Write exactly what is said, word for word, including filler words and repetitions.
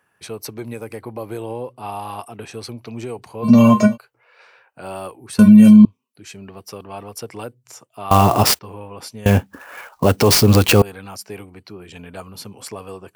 co by mě tak jako bavilo a, a došel jsem k tomu, že je obchod. No, tak uh, už jsem v něm, tuším, dvacet dva dvacet let a, a z toho vlastně letos jsem začal jedenáctý rok bytu, takže nedávno jsem oslavil tak